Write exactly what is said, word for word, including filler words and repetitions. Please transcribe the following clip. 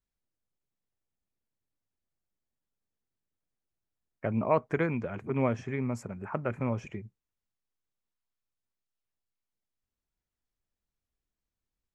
كان اه الترند ألفين وعشرين مثلا لحد ألفين وعشرين.